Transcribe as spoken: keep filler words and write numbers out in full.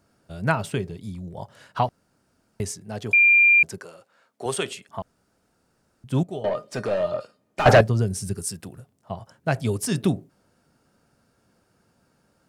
呃纳税的义务哦。好，那就这个国税局好，如果这个大家都认识这个制度了，好，那有制度